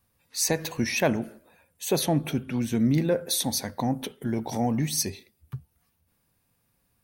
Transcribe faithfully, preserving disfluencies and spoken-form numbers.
sept rue Chalot, soixante-douze mille cent cinquante Le Grand-Lucé